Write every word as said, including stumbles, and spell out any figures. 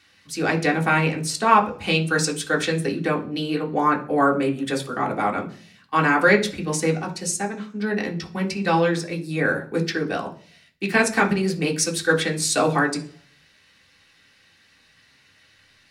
So you identify and stop paying for subscriptions that you don't need, want, or maybe you just forgot about them. On average, people save up to seven hundred twenty dollars a year with Truebill because companies make subscriptions so hard to